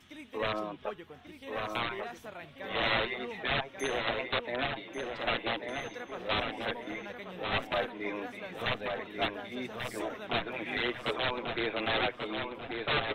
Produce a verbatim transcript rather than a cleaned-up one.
Clic derecho un pollo con tijeras y irás arrancando la pluma de cada derecha. Atrapas una caña de pescar, podrás lanzar de pelotas absurdamente.